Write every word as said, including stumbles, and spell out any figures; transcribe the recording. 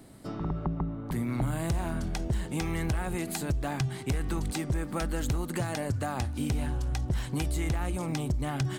Ты моя, и мне нравится, да. Еду к тебе, подождут города. И я не теряю ни дня,